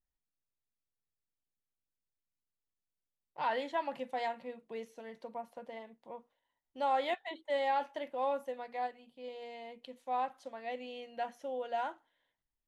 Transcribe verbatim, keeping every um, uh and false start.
Ah, diciamo che fai anche questo nel tuo passatempo. No, io invece altre cose magari che, che faccio, magari da sola.